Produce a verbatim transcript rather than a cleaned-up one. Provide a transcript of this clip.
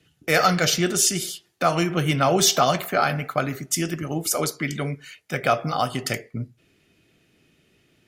Er engagierte sich darüber hinaus stark für eine qualifizierte Berufsausbildung der Gartenarchitekten.